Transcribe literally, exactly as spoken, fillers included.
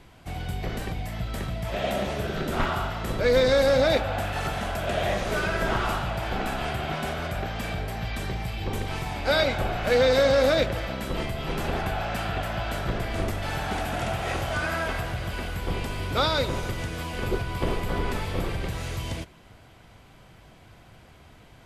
Hey, hey, hey, hey, hey! Hey, hey, hey, hey, hey! Nine!